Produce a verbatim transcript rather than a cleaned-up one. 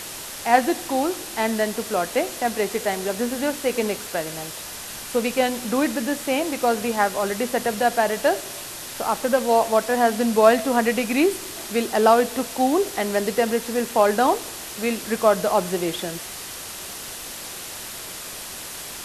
as it cools and then to plot a temperature time graph. This is your second experiment. So we can do it with the same because we have already set up the apparatus. So after the wa water has been boiled to one hundred degrees, we will allow it to cool, and when the temperature will fall down, we will record the observations.